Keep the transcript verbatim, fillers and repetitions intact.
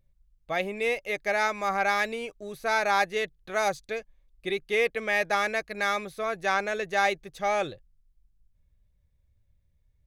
पहिने एकरा महारानी उषाराजे ट्रस्ट क्रिकेट मैदानक नामसँ जानल जाइत छल।